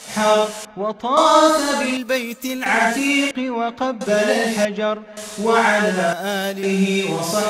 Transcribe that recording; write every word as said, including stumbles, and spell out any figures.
وطاف بالبيت العتيق وقبل الحجر وعلى آله وصحبه